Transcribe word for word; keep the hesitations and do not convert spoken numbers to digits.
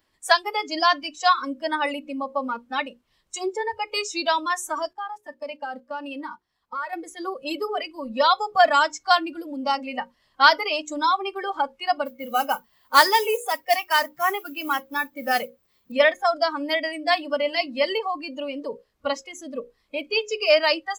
ಸಂಘದ ಜಿಲ್ಲಾಧ್ಯಕ್ಷ ಅಂಕನಹಳ್ಳಿ ತಿಮ್ಮಪ್ಪ ಮಾತನಾಡಿ, ಚುಂಚನಕಟ್ಟೆ ಶ್ರೀರಾಮ ಸಹಕಾರ ಸಕ್ಕರೆ ಕಾರ್ಖಾನೆಯನ್ನ ಆರಂಭಿಸಲು ಇದುವರೆಗೂ ಯಾವೊಬ್ಬ ರಾಜಕಾರಣಿಗಳು ಮುಂದಾಗಲಿಲ್ಲ. ಆದರೆ ಚುನಾವಣೆಗಳು ಹತ್ತಿರ ಬರುತ್ತಿರುವಾಗ ಅಲ್ಲಲ್ಲಿ ಸಕ್ಕರೆ ಕಾರ್ಖಾನೆ ಬಗ್ಗೆ ಮಾತನಾಡ್ತಿದ್ದಾರೆ. ಎರಡ್ ಸಾವಿರದ ಹನ್ನೆರಡರಿಂದ ಇವರೆಲ್ಲ ಎಲ್ಲಿ ಹೋಗಿದ್ರು ಎಂದು ಪ್ರಶ್ನಿಸಿದ್ರು. ಇತ್ತೀಚೆಗೆ ರೈತ